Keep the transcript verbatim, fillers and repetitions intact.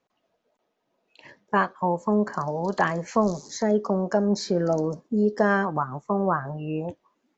八號風球好大風，西貢金樹路依家橫風橫雨